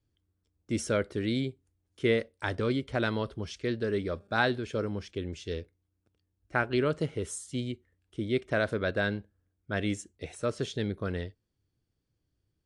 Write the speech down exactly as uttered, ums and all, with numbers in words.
دیسارتری که ادای کلمات مشکل داره یا بل دچار مشکل میشه. تغییرات حسی که یک طرف بدن مریض احساسش نمیکنه.